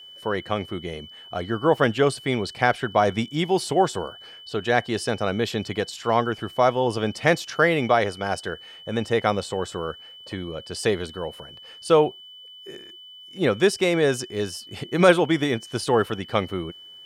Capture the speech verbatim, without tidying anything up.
for a kung fu game. Uh, your girlfriend Josephine was captured by the evil sorcerer. So Jackie is sent on a mission to get stronger through five levels of intense training by his master, and then take on the sorcerer to uh, to save his girlfriend. So, uh, you know, this game is is it might as well be the the story for the kung fu